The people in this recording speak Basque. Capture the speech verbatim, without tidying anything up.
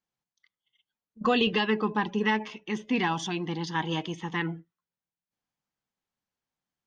Golik gabeko partidak ez dira oso interesgarriak izaten.